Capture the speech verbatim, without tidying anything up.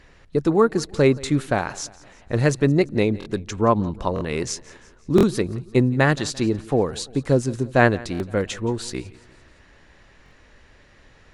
Yet the work is played too fast and has been nicknamed the drum polonaise, losing in majesty and force because of the vanity of virtuosi.